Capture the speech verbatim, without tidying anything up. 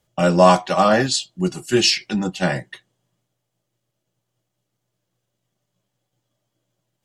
I locked eyes with the fish in the tank.